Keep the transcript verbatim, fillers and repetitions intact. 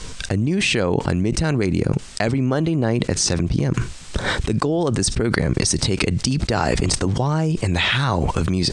a new show on Midtown Radio every Monday night at seven p.m. The goal of this program is to take a deep dive into the why and the how of music.